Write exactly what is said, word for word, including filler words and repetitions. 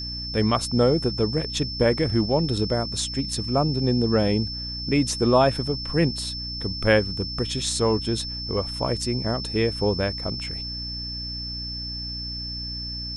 They must know that the wretched beggar who wanders about the streets of London in the rain leads the life of a prince compared with the British soldiers who are fighting out here for their country.